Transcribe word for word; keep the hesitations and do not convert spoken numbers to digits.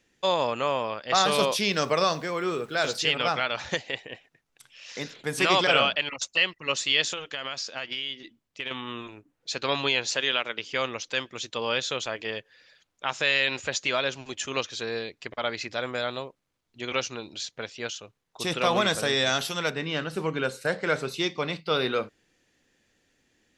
Oh, no, Ah, eso es eso, chino, perdón, qué boludo, eso claro, es sí, es chino, verdad. claro. En- Pensé que, No, pero claro, en los templos y eso, que además allí tienen, se toman muy en serio la religión, los templos y todo eso, o sea que hacen festivales muy chulos que se, que para visitar en verano, yo creo que es, un- es precioso, che, cultura está muy buena esa diferente. idea, yo no la tenía, no sé por qué, la- ¿sabés que la asocié con esto de los